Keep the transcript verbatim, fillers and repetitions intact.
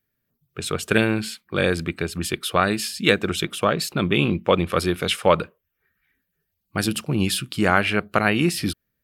Pessoas trans, lésbicas, bissexuais e heterossexuais também podem fazer fast foda. Mas eu desconheço que haja para esses